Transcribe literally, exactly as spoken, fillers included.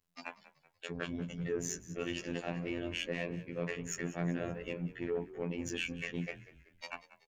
Tukidides berichtet an mehreren Stellen über Kriegsgefangene im Peloponnesischen Krieg.